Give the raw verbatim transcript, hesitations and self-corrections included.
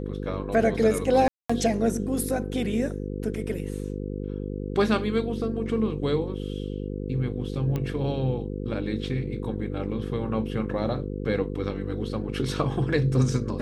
pues cada uno. ¿Pero crees que la de chango es gusto adquirido? ¿Tú qué crees? Pues a mí me gustan mucho los huevos y me gusta mucho la leche y combinarlos fue una opción rara, pero pues a mí me gusta mucho el sabor, entonces no.